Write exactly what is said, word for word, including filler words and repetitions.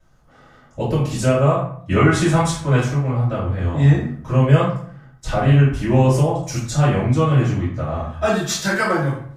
어떤 기자가 열 시 삼십 분에 출근을 한다고 해요. 예? 그러면 자리를 비워서 주차 영전을 해주고 있다. 아니 잠깐만요.